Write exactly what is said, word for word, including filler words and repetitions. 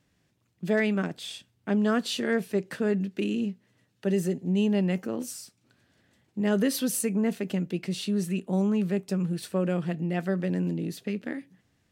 Very much. I'm not sure if it could be, but is it Nina Nichols? Now, this was significant because she was the only victim whose photo had never been in the newspaper.